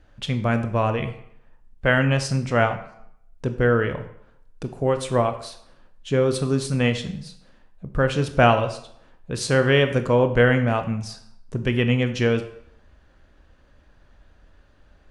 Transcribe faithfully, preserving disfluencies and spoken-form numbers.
judging by the body, barrenness and drought, the burial, the quartz rocks, Joe's hallucinations, a precious ballast, a survey of the gold-bearing mountains, the beginning of Joe's